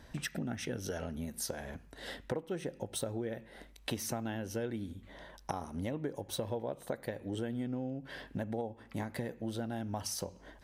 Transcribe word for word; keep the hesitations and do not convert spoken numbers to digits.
naše zelnice, protože obsahuje kysané zelí a měl by obsahovat také uzeninu nebo nějaké uzené maso.